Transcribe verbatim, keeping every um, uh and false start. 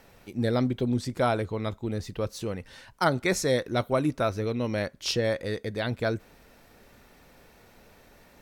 nell'ambito musicale con alcune situazioni, anche se la qualità secondo me c'è ed è anche al